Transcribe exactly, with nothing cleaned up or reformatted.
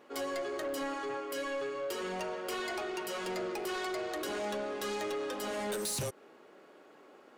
I'm so